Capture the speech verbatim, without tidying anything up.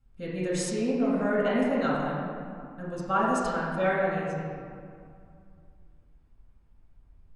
He had neither seen nor heard anything of him, and was by this time very uneasy.